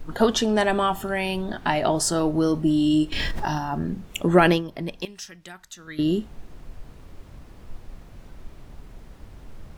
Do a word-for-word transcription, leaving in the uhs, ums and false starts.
coaching that I'm offering. I also will be um, running an introductory